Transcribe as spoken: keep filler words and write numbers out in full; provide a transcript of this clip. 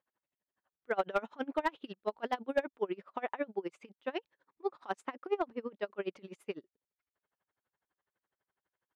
প্ৰদৰ্শন কৰা শিল্পকলাবোৰৰ পৰিসৰ আৰু বৈচিত্ৰ্যই মোক সঁচাকৈয়ে অভিভূত কৰি তুলিছিল।